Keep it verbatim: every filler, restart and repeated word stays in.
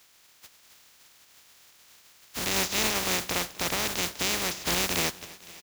резиновые трактора детей восьми лет